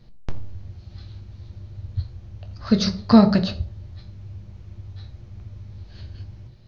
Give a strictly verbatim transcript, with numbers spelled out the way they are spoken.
хочу какать